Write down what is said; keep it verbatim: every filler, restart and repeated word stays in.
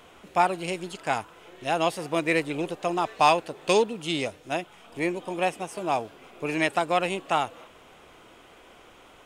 param de reivindicar. Né? Nossas bandeiras de luta estão na pauta todo dia, né? Incluindo no Congresso Nacional. Por exemplo, agora a gente está